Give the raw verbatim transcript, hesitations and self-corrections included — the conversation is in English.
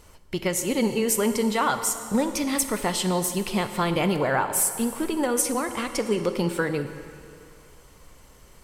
Because you didn't use LinkedIn Jobs. LinkedIn has professionals you can't find anywhere else, including those who aren't actively looking for a new